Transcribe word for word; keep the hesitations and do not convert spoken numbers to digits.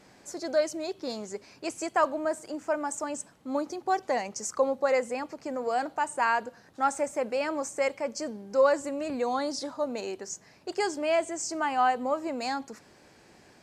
de dois mil e quinze e cita algumas informações muito importantes, como por exemplo que no ano passado nós recebemos cerca de doze milhões de romeiros e que os meses de maior movimento